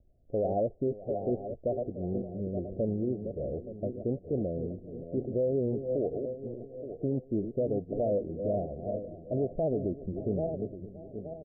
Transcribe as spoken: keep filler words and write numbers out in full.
Paralysis that they suspected me nearly ten years ago has since remained, with varying force, seems to have settled quietly down, and will probably continue.